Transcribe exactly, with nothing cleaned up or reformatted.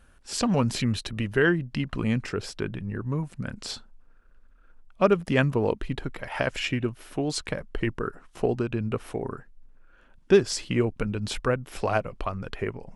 Someone seems to be very deeply interested in your movements. Out of the envelope he took a half-sheet of foolscap paper, folded into four. This he opened and spread flat upon the table.